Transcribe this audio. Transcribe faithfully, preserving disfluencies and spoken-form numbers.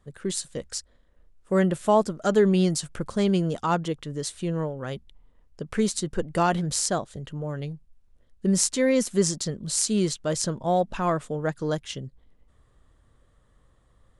the crucifix, for in default of other means of proclaiming the object of this funeral rite, the priest had put God himself into mourning. The mysterious visitant was seized by some all-powerful recollection.